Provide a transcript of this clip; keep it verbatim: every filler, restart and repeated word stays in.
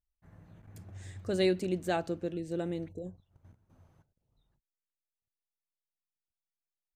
Cosa hai utilizzato per l'isolamento?